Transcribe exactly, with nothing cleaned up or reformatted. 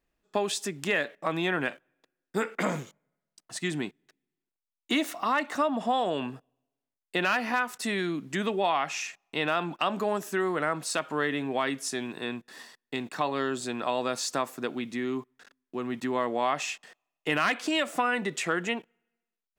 supposed to get on the internet. Excuse me. If I come home and I have to do the wash, and I'm I'm going through and I'm separating whites and and, and colors and all that stuff that we do when we do our wash, and I can't find detergent,